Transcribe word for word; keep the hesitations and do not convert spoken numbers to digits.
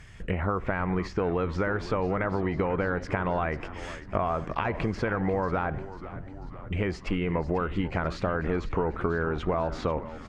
Her family still lives there, so whenever we go there, it's kind of like uh, I consider more of that his team of where he kind of started his pro career as well. So